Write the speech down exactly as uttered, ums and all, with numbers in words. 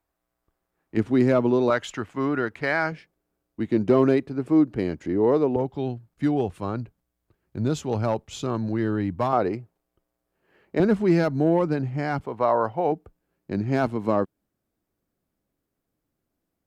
If we have a little extra food or cash, we can donate to the food pantry or the local fuel fund, and this will help some weary body. And if we have more than half of our hope and half of our